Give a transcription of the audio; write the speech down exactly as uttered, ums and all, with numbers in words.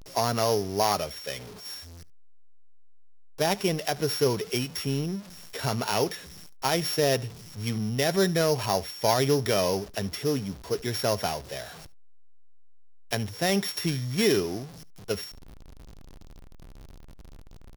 on a lot of things. Back in episode eighteen, Come Out, I said, you never know how far you'll go until you put yourself out there. And thanks to you, the